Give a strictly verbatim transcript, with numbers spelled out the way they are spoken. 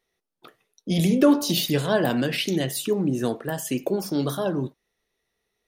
Il identifiera la machination mise en place et confondra l'auteur.